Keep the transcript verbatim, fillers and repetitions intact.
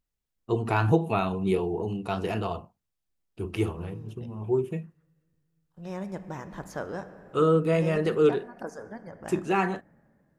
Ông càng húc vào nhiều ông càng dễ ăn đòn, kiểu kiểu đấy, nói Ừm, chung là vui phết. nghe nó Nhật Bản thật sự á, Ơ nghe nghe nghe nó Nhật, chất ừ, cắt nó thật sự rất Nhật thực Bản. ra nhá,